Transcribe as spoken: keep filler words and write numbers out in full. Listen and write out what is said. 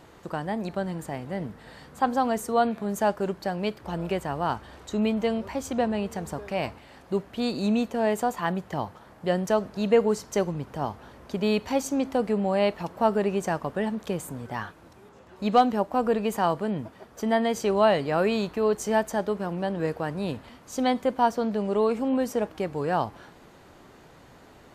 주관한 이번 행사에는 삼성 에스원 본사 그룹장 및 관계자와 주민 등 팔십여 명이 참석해 높이 이 미터에서 사 미터, 면적 이백오십 제곱미터, 길이 팔십 미터 규모의 벽화 그리기 작업을 함께 했습니다. 이번 벽화 그리기 사업은 지난해 시월 여의 이 교 지하차도 벽면 외관이 시멘트 파손 등으로 흉물스럽게 보여